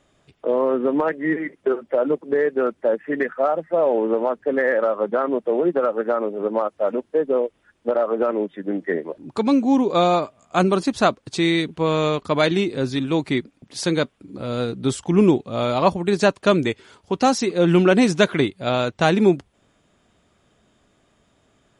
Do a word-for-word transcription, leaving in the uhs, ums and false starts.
او زماګي تعلق دی د تحصیل خار سره او زما کله راغجانو ته وای د راغجانو زما تعلق دی د راغجانو اوسیدونکو کوم ګورو انور صاحب چې په قبایلی ضلعو کې څنګه د سکولونو هغه خو ډیر زیات کم دي خو تاسو لومړنۍ زده کړې تعلیم